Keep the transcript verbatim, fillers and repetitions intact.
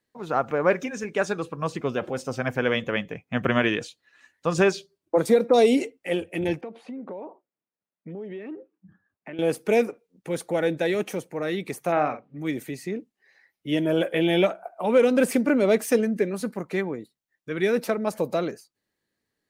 Pues a ver, ¿quién es el que hace los pronósticos de apuestas en N F L veinte veinte en primero y diez? Entonces... Por cierto, ahí el, en el top cinco, muy bien. En el spread, pues cuarenta y ocho por ahí, que está muy difícil. Y en el, en el over-under siempre me va excelente, no sé por qué, güey. Debería de echar más totales.